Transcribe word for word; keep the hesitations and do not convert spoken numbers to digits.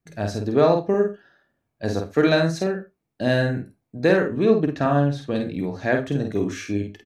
as a developer, as a freelancer, and there will be times when you will have to negotiate